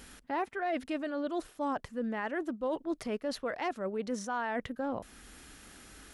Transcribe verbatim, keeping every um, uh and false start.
After I have given a little thought to the matter, the boat will take us wherever we desire to go.